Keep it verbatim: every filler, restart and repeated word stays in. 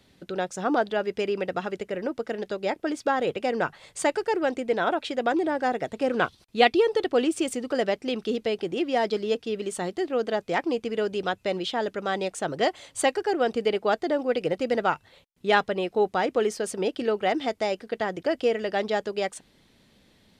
තුනක් සහ මද්ද්‍රව්‍ය පෙරීමට භාවිත කරන උපකරණ තොගයක් පොලිස් භාරයට ගැනුණා. සැකකරුවන් තිදෙනා ආරක්ෂිත බන්ධනාගාරගත කෙරුණා. යටියන්තට පොලිසිය සිදු කළ වැටලීම් කිහිපයකදී ව්‍යාජ ලියකියවිලි සහිත රෝද රථයක් නීති විරෝධී මත්පැන් විශාල ප්‍රමාණයක් සමග සැකකරුවන් තිදෙනෙකු අත්අඩංගුවට ගෙන තිබෙනවා. යාපනයේ කෝපයි පොලිස් වසමේ කිලෝග්‍රෑම් හැත්තෑ එකකට අධික කේරළ ගංජා තොගයක්